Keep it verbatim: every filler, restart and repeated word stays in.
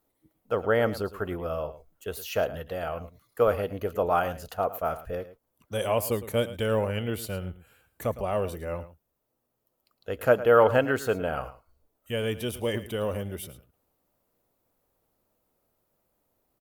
the Rams are pretty well just shutting it down. Go ahead and give the Lions a top five pick. They also cut Darrell Henderson a couple hours ago. They cut Darrell Henderson now. Yeah, they just waived Darrell Henderson.